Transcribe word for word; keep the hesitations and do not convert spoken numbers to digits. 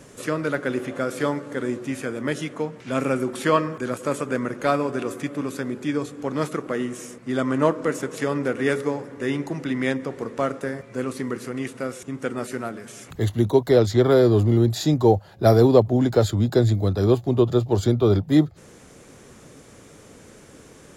de la calificación crediticia de México, la reducción de las tasas de mercado de los títulos emitidos por nuestro país y la menor percepción de riesgo de incumplimiento por parte de los inversionistas internacionales. Explicó que al cierre de dos mil veinticinco la deuda pública se ubica en cincuenta y dos punto tres por ciento del P I B.